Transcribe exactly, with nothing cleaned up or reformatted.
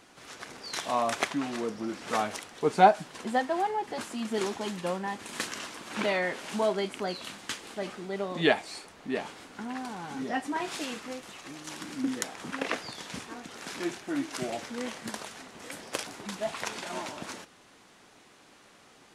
uh, fuel when it's dry. What's that? Is that the one with the seeds that look like donuts? They're, well, it's like, like little... Yes, yeah. Ah, yeah. That's my favorite tree. Yeah. It's pretty cool. Yeah.